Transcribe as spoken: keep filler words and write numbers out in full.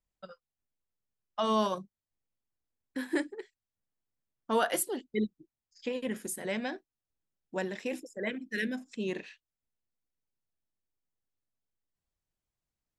اه. هو اسم الفيلم خير في سلامة، ولا خير في سلامة سلامة في خير؟